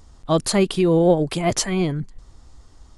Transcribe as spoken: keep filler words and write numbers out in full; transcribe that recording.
I'll take you all, get in.